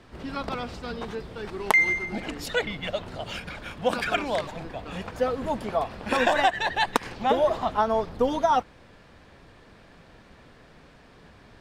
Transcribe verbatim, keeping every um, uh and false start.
膝から下に絶対グローブ置いとく。めっちゃいい、なんかわかるわ、なんかめっちゃ動きが多分これあの動画